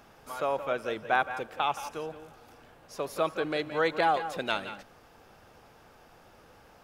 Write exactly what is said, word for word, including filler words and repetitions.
myself as a Baptist-costal, so something may break out tonight.